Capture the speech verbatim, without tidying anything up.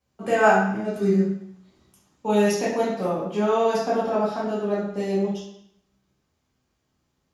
¿Cómo te va en lo tuyo? Pues te cuento, yo he estado trabajando durante mucho